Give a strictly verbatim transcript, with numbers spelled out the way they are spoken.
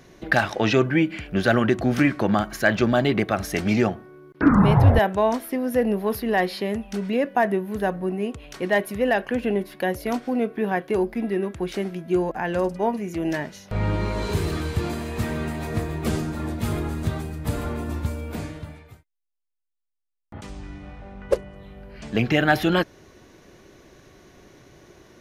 Car aujourd'hui, nous allons découvrir comment Sadio Mané dépense ses millions. Mais tout d'abord, si vous êtes nouveau sur la chaîne, n'oubliez pas de vous abonner et d'activer la cloche de notification pour ne plus rater aucune de nos prochaines vidéos. Alors bon visionnage. L'international